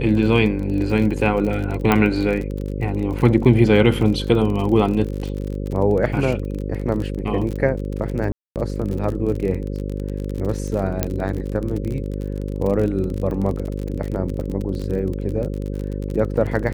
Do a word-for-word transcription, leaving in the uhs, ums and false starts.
الديزاين الديزاين بتاعه ولا هيكون عامل ازاي؟ يعني المفروض يكون في زي ريفرنس كده موجود على النت. ما هو احنا عشان احنا مش ميكانيكا، فاحنا هنجيب اصلا الهاردوير جاهز، احنا بس اللي هنهتم بيه حوار البرمجة اللي احنا هنبرمجه ازاي وكده. دي اكتر حاجة